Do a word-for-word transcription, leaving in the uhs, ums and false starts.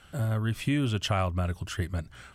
uh, refuse a child medical treatment.